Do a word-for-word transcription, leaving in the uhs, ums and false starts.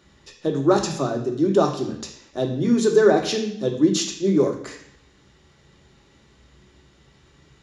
had ratified the new document, and news of their action had reached New York.